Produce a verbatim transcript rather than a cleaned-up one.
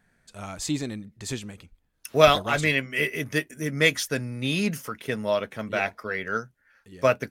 uh, season and decision making. Well, I mean, it, it it makes the need for Kinlaw to come back yeah. greater, yeah. but the